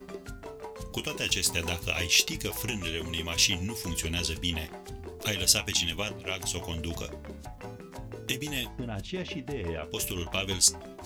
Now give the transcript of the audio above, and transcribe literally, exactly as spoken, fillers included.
Cu toate acestea, dacă ai ști că frânele unei mașini nu funcționează bine, ai lăsat pe cineva drag să o conducă? Ei bine, în aceeași idee, apostolul Pavel